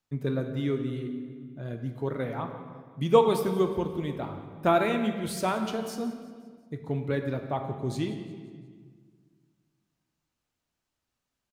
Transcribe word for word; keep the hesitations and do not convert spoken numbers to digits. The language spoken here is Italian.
l'addio di, eh, di Correa. Vi do queste due opportunità: Taremi più Sanchez e completi l'attacco così,